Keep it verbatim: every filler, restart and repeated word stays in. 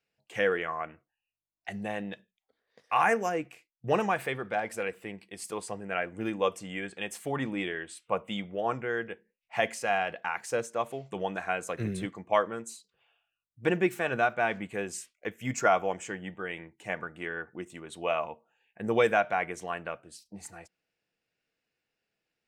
carry on. And then I like one of my favorite bags that I think is still something that I really love to use, and it's forty liters, but the Wandered Hexad Access Duffel, the one that has like mm. the two compartments. Been a big fan of that bag because if you travel, I'm sure you bring camera gear with you as well. And the way that bag is lined up is, is nice.